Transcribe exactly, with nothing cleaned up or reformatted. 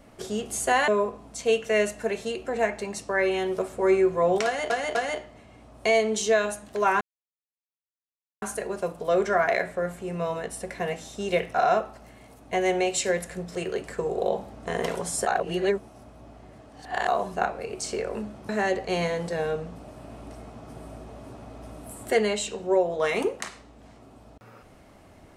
heat set. So take this, put a heat protecting spray in before you roll it, and just blast it with a blow dryer for a few moments to kind of heat it up, and then make sure it's completely cool, and it will set that way too. Go ahead and um, finish rolling.